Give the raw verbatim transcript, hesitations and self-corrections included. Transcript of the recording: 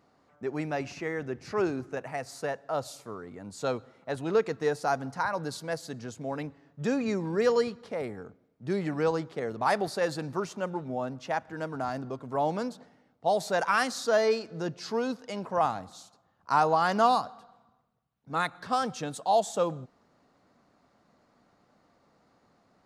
that we may share the truth that has set us free. And so, as we look at this, I've entitled this message this morning, Do You Really Care? Do you really care? The Bible says in verse number one, chapter number nine, the book of Romans, Paul said, I say the truth in Christ, I lie not. My conscience also